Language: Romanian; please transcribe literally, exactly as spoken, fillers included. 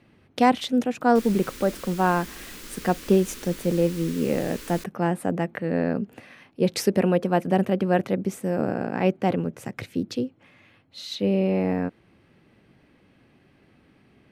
Chiar și într-o școală publică poți cumva să captezi toți elevii, toată clasa dacă ești super motivat, dar într-adevăr trebuie să ai tare multe sacrificii și